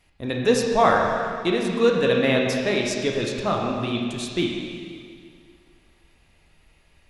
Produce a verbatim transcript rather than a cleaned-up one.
And in this part, it is good that a man's face give his tongue leave to speak.